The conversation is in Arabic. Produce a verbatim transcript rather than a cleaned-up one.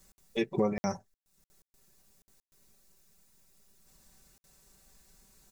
ايكوال يعني.